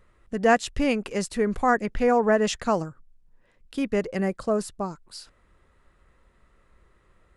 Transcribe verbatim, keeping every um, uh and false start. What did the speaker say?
The Dutch pink is to impart a pale reddish color. Keep it in a close box.